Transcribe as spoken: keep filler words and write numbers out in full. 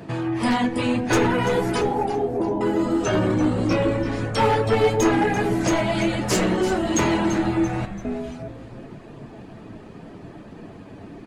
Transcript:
Happy birthday, happy birthday to you.